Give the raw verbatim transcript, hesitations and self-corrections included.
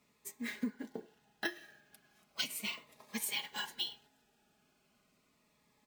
What's that? What's that above me?